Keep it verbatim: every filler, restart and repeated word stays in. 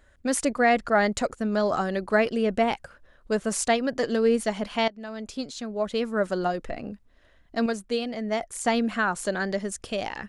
Mister Gradgrind took the mill owner greatly aback with the statement that Louisa had had no intention whatever of eloping, and was then in that same house and under his care.